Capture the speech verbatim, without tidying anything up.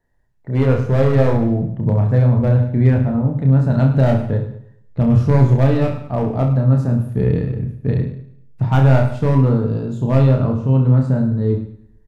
كبيرة شوية وبتبقى محتاجة مبالغ كبيرة، فأنا ممكن مثلا أبدأ في كمشروع صغير، أو أبدأ مثلا في في في حاجة، في شغل صغير، أو شغل مثلا